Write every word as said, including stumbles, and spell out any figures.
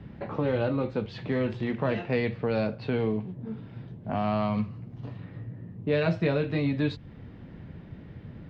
Clear, that looks obscured, so you probably yeah. paid for that too. Mm-hmm. um, yeah, that's the other thing you do.